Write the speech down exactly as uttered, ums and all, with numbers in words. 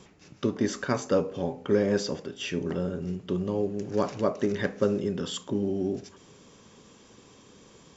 to discuss the progress of the children to know what what thing happen in the school